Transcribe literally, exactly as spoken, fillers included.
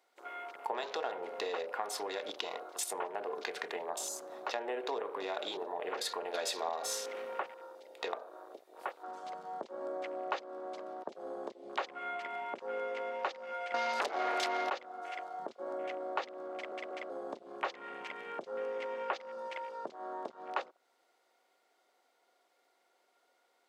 コメント欄にて感想や意見、質問などを受け付けています。チャンネル登録やいいねもよろしくお願いします。では。